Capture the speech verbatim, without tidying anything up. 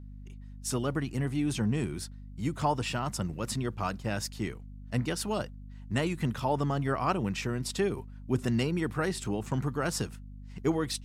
Celebrity interviews or news, you call the shots on what's in your podcast queue. And guess what? Now you can call them on your auto insurance too with the Name Your Price tool from Progressive. It works